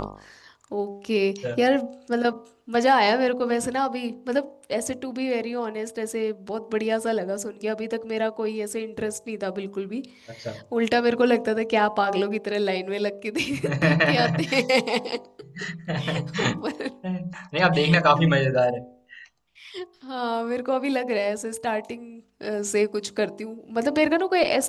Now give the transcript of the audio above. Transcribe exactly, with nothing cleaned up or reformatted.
Okay. यार मतलब मजा आया मेरे को वैसे ना अभी, मतलब ऐसे टू बी वेरी ऑनेस्ट ऐसे बहुत बढ़िया सा लगा सुन के। अभी तक मेरा कोई ऐसे इंटरेस्ट नहीं था बिल्कुल भी। अच्छा। उल्टा मेरे को लगता था क्या पागलों की तरह लाइन में लग के देख देख के आते हैं। पर नहीं, आप देखना, काफी मजेदार है। हाँ मेरे को अभी लग रहा है ऐसे स्टार्टिंग से कुछ करती हूँ, मतलब मेरे का ना कोई